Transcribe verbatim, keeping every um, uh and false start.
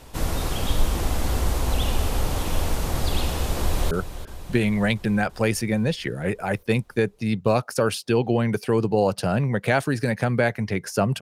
Being ranked in that place again this year. I, I think that the Bucs are still going to throw the ball a ton. McCaffrey's going to come back and take some